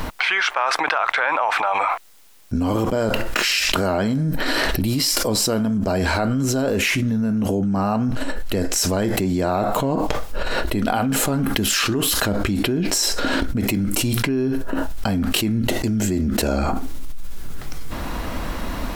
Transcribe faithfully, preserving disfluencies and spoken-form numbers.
Viel Spaß mit der aktuellen Aufnahme. Norbert Gstrein liest aus seinem bei Hansa erschienenen Roman Der zweite Jakob den Anfang des Schlusskapitels mit dem Titel Ein Kind im Winter.